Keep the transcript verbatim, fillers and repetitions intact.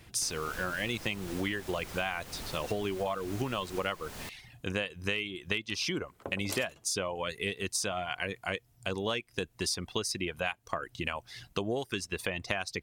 or, or anything weird like that, so holy water, who knows, whatever, that they they just shoot him and he's dead. So it, it's uh, I, I I like that the simplicity of that part. You know, the wolf is the fantastic